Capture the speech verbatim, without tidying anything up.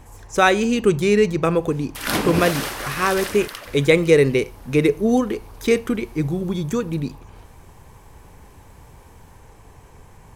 so a yehi to jeereji Bamako ɗi to Mali a hawete e jangere nde gueɗe urde cettude e guuɓuji joɗɗi ɗi